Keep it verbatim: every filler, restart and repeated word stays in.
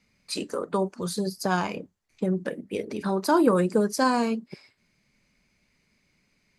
几个都不是在偏北边的地方。我知道有一个在